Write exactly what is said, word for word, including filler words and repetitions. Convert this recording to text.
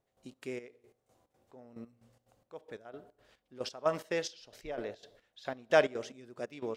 y que con Cospedal los avances sociales, sanitarios y educativos